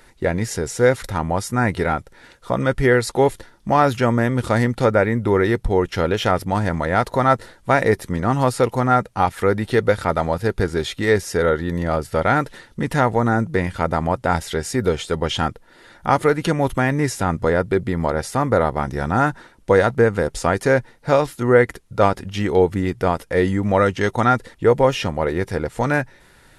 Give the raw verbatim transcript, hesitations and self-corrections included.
یعنی سه صفر تماس نگیرند. خانم پیرس گفت ما از جامعه می‌خواهیم تا در این دوره پرچالش از ما حمایت کند و اطمینان حاصل کند افرادی که به خدمات پزشکی اضطراری نیاز دارند می‌توانند به این خدمات دسترسی داشته باشند. افرادی که مطمئن نیستند باید به بیمارستان بروند یا نه، باید به وبسایت health direct dot gov dot a u مراجعه کنند یا با شماره تلفن